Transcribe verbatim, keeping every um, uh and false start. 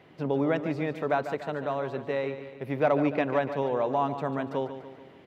We rent these units for about six hundred dollars a day. If you've got a weekend rental or a long-term rental,